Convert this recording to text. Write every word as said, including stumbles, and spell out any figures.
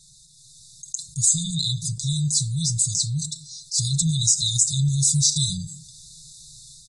Bevor man ein Problem zu lösen versucht, sollte man es erst einmal verstehen.